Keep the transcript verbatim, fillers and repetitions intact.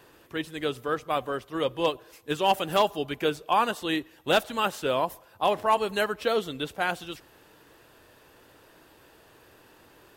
Preaching that goes verse by verse through a book is often helpful because, honestly, left to myself, I would probably have never chosen this passage.